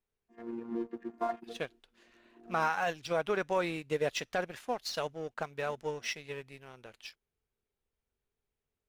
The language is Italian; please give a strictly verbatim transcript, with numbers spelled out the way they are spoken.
certo. Ma il giocatore poi deve accettare per forza o può cambiare o può scegliere di non andarci?